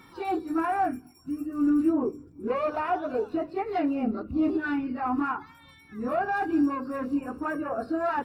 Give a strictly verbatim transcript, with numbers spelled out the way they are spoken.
这他妈的လူလူလူလူ罗拉这个七千年也没变上一张嘛，有的地方可是或者说啊。